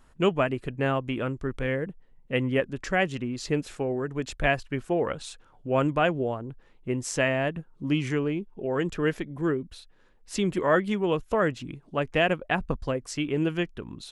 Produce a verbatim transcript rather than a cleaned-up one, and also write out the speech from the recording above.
Nobody could now be unprepared, and yet the tragedies henceforward which passed before us, one by one, in sad, leisurely, or in terrific groups, seemed to argue a lethargy like that of apoplexy in the victims.